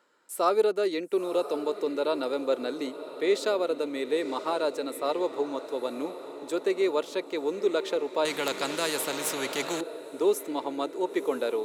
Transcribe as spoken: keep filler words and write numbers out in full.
ಸಾವಿರದ ಎಂಟುನೂರ ತೊಂಬತ್ತೊಂದರ ನವೆಂಬರ್ನಲ್ಲಿ, ಪೇಶಾವರದ ಮೇಲೆ ಮಹಾರಾಜನ ಸಾರ್ವಭೌಮತ್ವವನ್ನು, ಜೊತೆಗೆ ವರ್ಷಕ್ಕೆ ಒಂದು ಲಕ್ಷ ರೂಪಾಯಿಗಳ ಕಂದಾಯ ಸಲ್ಲಿಸುವಿಕೆಗೂ ದೋಸ್ತ್ ಮೊಹಮ್ಮದ್ ಒಪ್ಪಿಕೊಂಡರು.